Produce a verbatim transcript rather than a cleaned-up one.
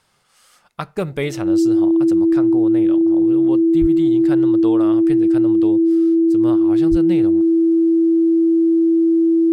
啊，更悲惨的是哈，啊，怎么看过的内容哈？我我 D V D 已经看那么多了，片子看那么多，怎么好像这内容